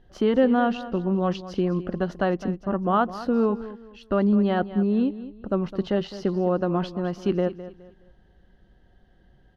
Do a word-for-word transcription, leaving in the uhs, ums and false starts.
уверена, что вы можете им предоставить информацию, что они не одни, потому что чаще всего домашнее насилие